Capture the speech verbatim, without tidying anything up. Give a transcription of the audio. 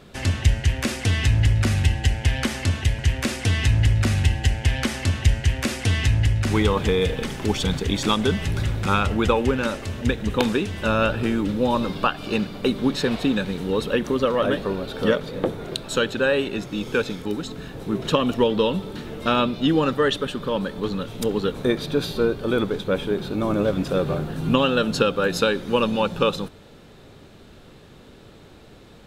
We are here at Porsche Centre East London uh, with our winner Mick McConvey, uh, who won back in April, week seventeen I think it was. April, is that right? April, mate? That's correct. Yep. Yeah. So today is the thirteenth of August. We've, time has rolled on. Um, you won a very special car, Mick, wasn't it? What was it? It's just a, a little bit special. It's a nine eleven Turbo. nine eleven Turbo. So one of my personal